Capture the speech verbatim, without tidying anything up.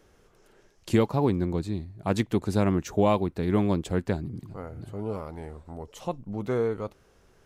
기억하고 있는 거지 아직도 그 사람을 좋아하고 있다 이런 건 절대 아닙니다. 네, 전혀 아니에요. 뭐 첫 무대가